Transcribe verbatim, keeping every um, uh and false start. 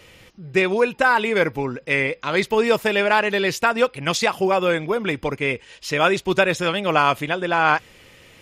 De vuelta a Liverpool, eh, habéis podido celebrar en el estadio, que no se ha jugado en Wembley porque se va a disputar este domingo la final de la